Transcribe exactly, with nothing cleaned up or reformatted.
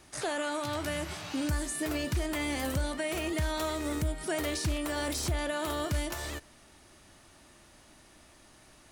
خرابه محض میکنه و بیلام مقبل شنگار شرابه